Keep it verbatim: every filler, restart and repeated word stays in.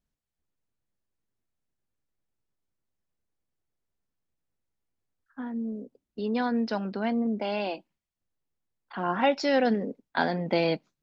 한 이 년 정도 했는데 다 할 줄은 아는데